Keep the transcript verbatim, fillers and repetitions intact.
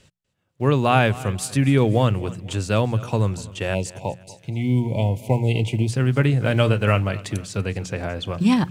We're live from Studio One with Giselle McCollum's Jazz Cult. Can you uh, formally introduce everybody? I know that they're on mic too, so they can say hi as well. Yeah.